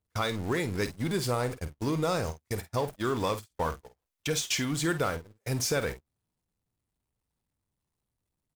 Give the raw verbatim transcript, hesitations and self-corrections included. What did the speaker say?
kind ring that you design at Blue Nile can help your love sparkle. Just choose your diamond and setting.